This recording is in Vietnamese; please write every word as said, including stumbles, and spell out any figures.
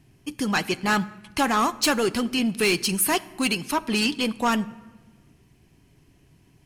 Thương mại Việt Nam. Theo đó, trao đổi thông tin về chính sách, quy định pháp lý liên quan